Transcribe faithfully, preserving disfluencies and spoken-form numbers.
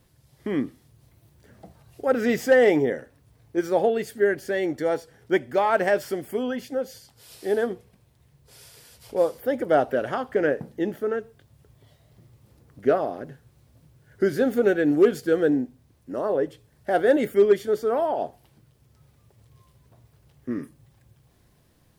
Hmm. What is he saying here? Is the Holy Spirit saying to us that God has some foolishness in him? Well, think about that. How can an infinite God, who's infinite in wisdom and knowledge, have any foolishness at all? Hmm.